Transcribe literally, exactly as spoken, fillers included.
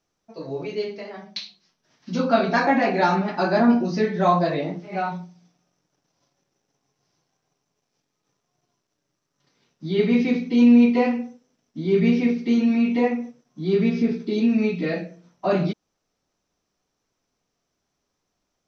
तो वो भी देखते हैं। जो कविता का डायग्राम है अगर हम उसे ड्रॉ करें, ये भी फिफ्टीन मीटर, ये भी फिफ्टीन मीटर, ये भी फिफ्टीन मीटर और ये